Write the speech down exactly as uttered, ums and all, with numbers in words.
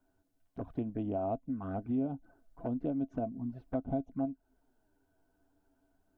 Doch den bejahrten Magier konnte er mit seinem Unsichtbarkeitsmantel